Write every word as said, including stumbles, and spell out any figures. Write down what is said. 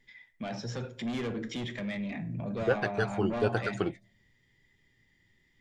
مؤسسات كبيرة بكتير كمان، يعني ده الموضوع تكافل ده عملاق تكافل يعني.